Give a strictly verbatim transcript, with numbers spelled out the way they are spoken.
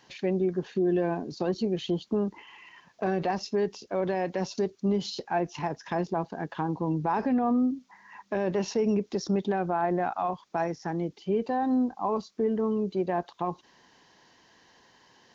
Schwindelgefühle, solche Geschichten. Das wird, oder das wird nicht als Herz-Kreislauf-Erkrankung wahrgenommen. Deswegen gibt es mittlerweile auch bei Sanitätern Ausbildungen, die darauf